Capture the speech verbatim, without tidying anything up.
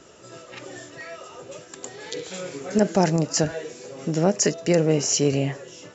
напарница двадцать первая серия